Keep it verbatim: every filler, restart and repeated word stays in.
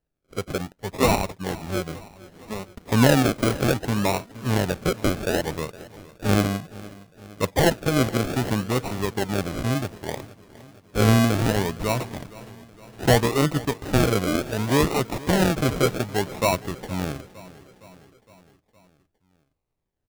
And then there's mentioned about, you know, the football part of it. And the top ten of the different verses that I've never seen before. And there's more adjustments. So the intricate theory and we're extremely accessible starters to me.